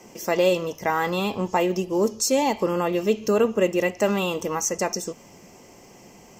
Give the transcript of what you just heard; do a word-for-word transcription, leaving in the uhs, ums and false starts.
cefalea emicranie, un paio di gocce con un olio vettore oppure direttamente massaggiate su